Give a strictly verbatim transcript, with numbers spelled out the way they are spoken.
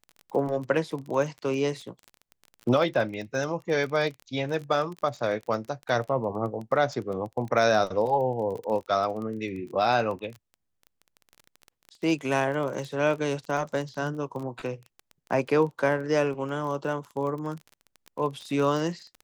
como un presupuesto y eso. No, y también tenemos que ver para ver quiénes van para saber cuántas carpas vamos a comprar, si podemos comprar de a dos o, o cada uno individual o qué. Sí, claro, eso era lo que yo estaba pensando, como que hay que buscar de alguna u otra forma opciones